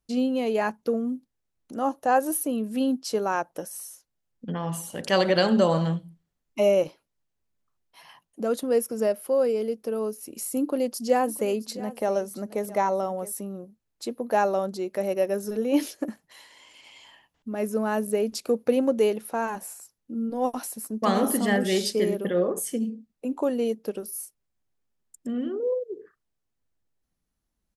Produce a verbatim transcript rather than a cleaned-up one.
sardinha e atum. Nó, traz assim, vinte latas. Nossa, aquela grandona. É. Da última vez que o Zé foi, ele trouxe cinco litros de azeite naquelas, naqueles galão assim, tipo galão de carregar gasolina, mas um azeite que o primo dele faz. Nossa, você não tem Quanto de noção do azeite que ele cheiro. trouxe? Cinco litros. Hum,